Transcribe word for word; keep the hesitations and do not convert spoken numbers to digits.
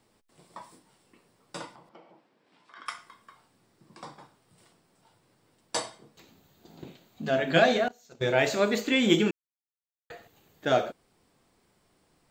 Дорогая, собирайся побыстрее, едем. Так.